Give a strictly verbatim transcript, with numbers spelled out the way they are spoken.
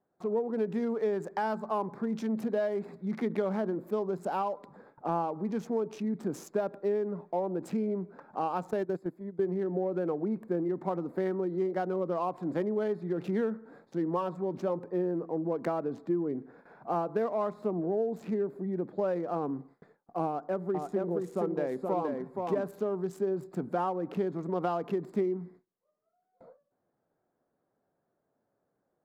So what we're going to do is, as I'm preaching today, you could go ahead and fill this out. Uh, we just want you to step in on the team. Uh, I say this, if you've been here more than a week, then you're part of the family. You ain't got no other options anyways. You're here, so you might as well jump in on what God is doing. Uh, there are some roles here for you to play um, uh, every, uh, single, every Sunday, single Sunday, from, from guest services to Valley Kids. Where's my Valley Kids team?